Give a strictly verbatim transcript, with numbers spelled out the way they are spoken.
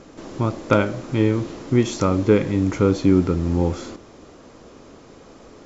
what type eh which subject interest you the most